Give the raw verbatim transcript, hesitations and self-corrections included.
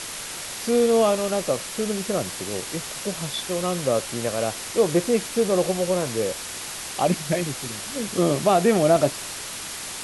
普通のあの、なんか普通の店なんですけど、え、ここ発祥なんだって言いながら、でも別に普通のロコモコなんで、ありえないんですけど。うん、まあでもなんか